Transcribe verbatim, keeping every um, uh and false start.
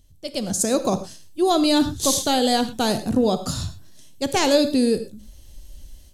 tekemässä joko juomia, koktaileja tai ruokaa. Ja tää löytyy